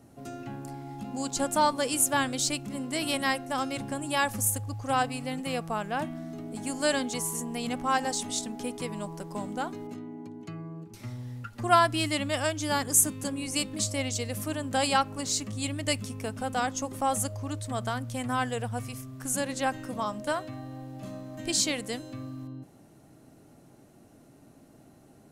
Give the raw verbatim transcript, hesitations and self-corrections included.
Bu çatalla iz verme şeklinde genellikle Amerika'nın yer fıstıklı kurabiyelerinde yaparlar. Yıllar önce sizinle yine paylaşmıştım kekevi nokta com'da. Kurabiyelerimi önceden ısıttığım yüz yetmiş dereceli fırında yaklaşık yirmi dakika kadar çok fazla kurutmadan kenarları hafif kızaracak kıvamda pişirdim.